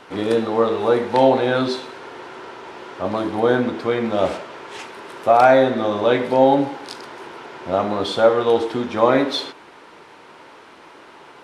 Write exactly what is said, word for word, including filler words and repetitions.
Get into where the leg bone is. I'm going to go in between the thigh and the leg bone, and I'm going to sever those two joints.